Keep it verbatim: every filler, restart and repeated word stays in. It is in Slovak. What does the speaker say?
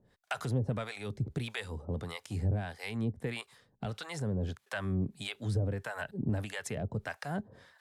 ako sme sa bavili o tých príbehoch alebo nejakých hrách, hej, niektorí, ale to neznamená, že tam je uzavretá navigácia ako taká,